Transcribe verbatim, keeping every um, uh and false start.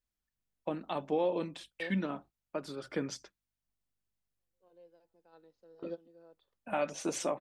von Arbor und Okay. Thyna, falls du das kennst. Oh, nee, sagt mir gar nichts, habe ich noch nie gehört. Ja, das ist auch